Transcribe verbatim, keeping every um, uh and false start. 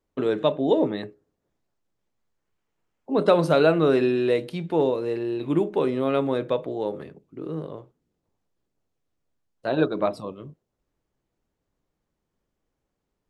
Lo del Papu Gómez. ¿Cómo estamos hablando del equipo, del grupo y no hablamos del Papu Gómez, boludo? ¿Sabés lo que pasó, no?